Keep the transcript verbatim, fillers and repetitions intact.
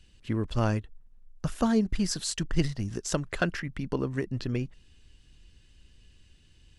he replied. "A fine piece of stupidity that some country people have written to me.